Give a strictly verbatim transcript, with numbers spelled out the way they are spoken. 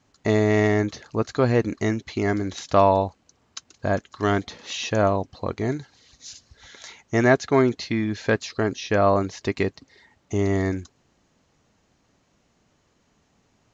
And let's go ahead and npm install that Grunt Shell plugin. And that's going to fetch Grunt Shell and stick it in